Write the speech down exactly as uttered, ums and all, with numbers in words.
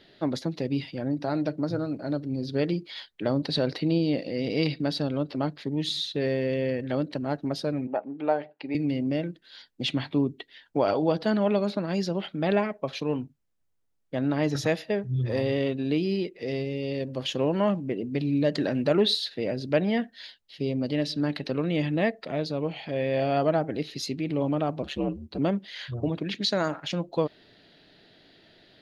انا بستمتع بيها. يعني انت عندك مثلا، انا بالنسبه لي لو انت سالتني ايه مثلا، لو انت معاك فلوس، آه، لو انت معاك مثلا مبلغ كبير من المال مش محدود، وقتها انا اقول لك اصلا عايز اروح ملعب برشلونه. يعني انا عايز اسافر آه لبرشلونه، بلاد الاندلس في اسبانيا، في مدينه اسمها كاتالونيا. هناك عايز اروح آه ملعب الاف سي بي اللي هو ملعب برشلونه. تمام. وما تقوليش مثلا عشان الكوره،